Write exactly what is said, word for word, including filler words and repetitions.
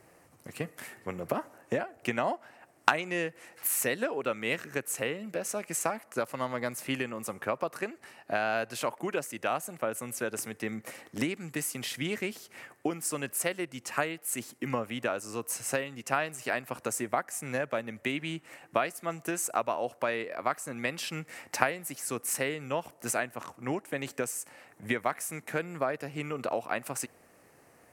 Okay, wunderbar. Ja, genau. Eine Zelle oder mehrere Zellen, besser gesagt. Davon haben wir ganz viele in unserem Körper drin. Äh, das ist auch gut, dass die da sind, weil sonst wäre das mit dem Leben ein bisschen schwierig. Und so eine Zelle, die teilt sich immer wieder. Also so Zellen, die teilen sich einfach, dass sie wachsen. Ne? Bei einem Baby weiß man das, aber auch bei erwachsenen Menschen teilen sich so Zellen noch. Das ist einfach notwendig, dass wir wachsen können weiterhin und auch einfach sich